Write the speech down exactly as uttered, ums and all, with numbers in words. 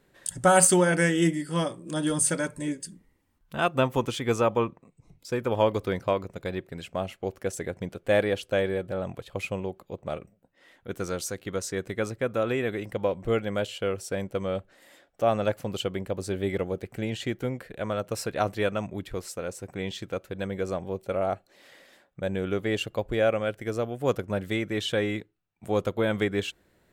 Pár szó erejéig, ha nagyon szeretnéd. Hát nem fontos igazából. Szerintem a hallgatóink hallgatnak egyébként is más podcasteket, mint a Terjes terjedelem, vagy hasonlók. Ott már ötezerszer kibeszélték ezeket, de a lényeg inkább a Bernie match-sel szerintem uh, talán a legfontosabb inkább az, hogy végre volt egy clean sheetünk. Emellett az, hogy Adrian nem úgy hozta ezt a clean sheetet, hogy nem igazán volt rá menő lövés a kapujára, mert igazából voltak nagy védései, voltak olyan védés,